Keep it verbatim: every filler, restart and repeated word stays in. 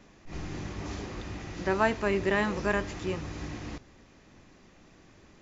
давай поиграем в городки